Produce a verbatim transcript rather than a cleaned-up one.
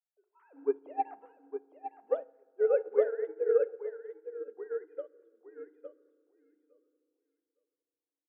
with with right. They're like wearing, they're like wearing, they're like wearing it up, wearing it up.